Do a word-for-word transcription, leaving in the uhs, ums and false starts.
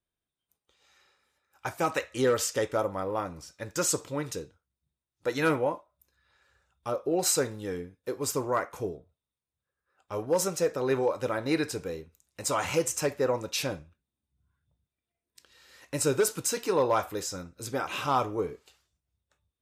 I felt the air escape out of my lungs and disappointed. But you know what? I also knew it was the right call. I wasn't at the level that I needed to be, and so I had to take that on the chin. And so this particular life lesson is about hard work.